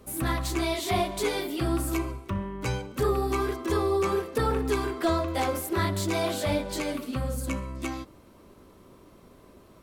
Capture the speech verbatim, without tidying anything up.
Smaczne rzeczy wiózł. Tur, tur, tur, tur, koteł smaczne rzeczy wiózł.